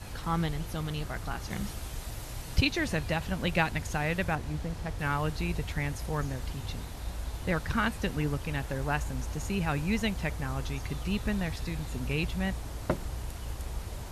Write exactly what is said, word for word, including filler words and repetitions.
common in so many of our classrooms. Teachers have definitely gotten excited about using technology to transform their teaching. They are constantly looking at their lessons to see how using technology could deepen their students' engagement